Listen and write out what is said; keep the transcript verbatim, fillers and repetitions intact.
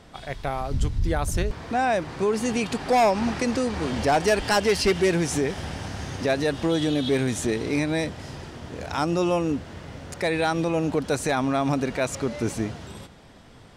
একটা যুক্তি আছে না, পরিস্থিতি একটু কম, কিন্তু যার যার কাজে সে বের হয়েছে, যার যার প্রয়োজনে বের হয়েছে। এখানে আন্দোলনকারীরা আন্দোলন করতেছে, আমরা আমাদের কাজ করতেছি।